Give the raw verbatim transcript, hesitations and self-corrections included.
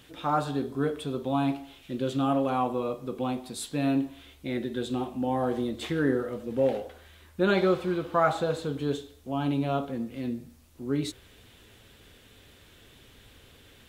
positive grip to the blank and does not allow the, the blank to spin, and it does not mar the interior of the bowl. Then I go through the process of just lining up and, and re